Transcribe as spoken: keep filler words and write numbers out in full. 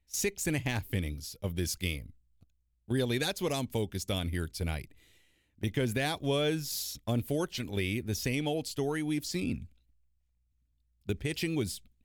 six and a half innings of this game. Really, that's what I'm focused on here tonight. Because that was, unfortunately, the same old story we've seen. The pitching was